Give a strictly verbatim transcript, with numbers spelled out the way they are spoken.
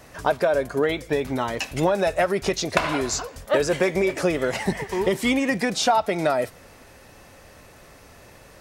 I've got a great big knife, one that every kitchen could use. There's a big meat cleaver. If you need a good chopping knife,